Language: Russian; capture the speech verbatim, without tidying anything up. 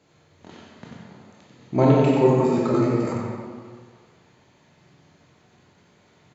маленький корпус для компьютера